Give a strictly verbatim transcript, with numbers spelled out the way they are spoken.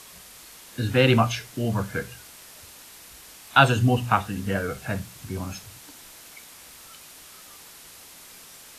is very much overcooked, as is most pasta you get out of a tin, to be honest.